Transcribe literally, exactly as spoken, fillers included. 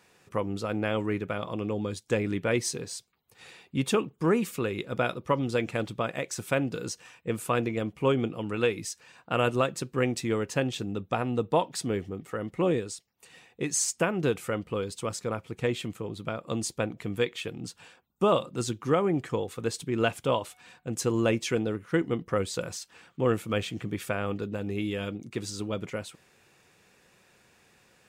problems I now read about on an almost daily basis. You talked briefly about the problems encountered by ex-offenders in finding employment on release, and I'd like to bring to your attention the Ban the Box movement for employers. It's standard for employers to ask on application forms about unspent convictions, but there's a growing call for this to be left off until later in the recruitment process. More information can be found, and then he um, gives us a web address.